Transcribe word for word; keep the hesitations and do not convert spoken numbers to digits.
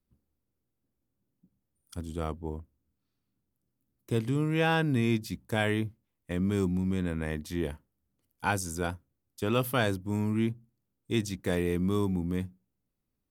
Ajụjụ abụọ: Kedu nri a na-ejikarị eme emume na Naịjirịa? Azịza: Jollof rice bụ nri ejikarị eme emume.